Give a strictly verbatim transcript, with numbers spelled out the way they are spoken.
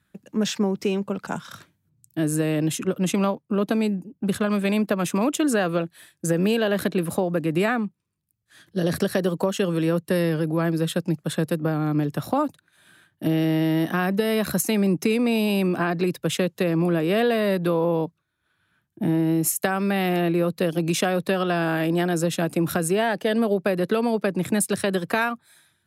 משמעותיים כל כך. אז אנשים לא, לא תמיד בכלל מבינים את המשמעות של זה, אבל זה מי ללכת לבחור בגד ים, ללכת לחדר כושר ולהיות רגועה עם זה שאת מתפשטת במלתחות, עד יחסים אינטימיים, עד להתפשט מול הילד, או סתם להיות רגישה יותר לעניין הזה שאת עם חזייה, כן מרופדת, לא מרופדת, נכנסת לחדר קר,